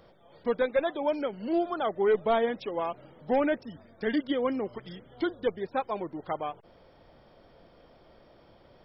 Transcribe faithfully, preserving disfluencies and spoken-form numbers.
To dangane da wannan mu muna goyon bayan cewa gwamnati ta rige wannan kuɗi tun da bai saba ma doka ba.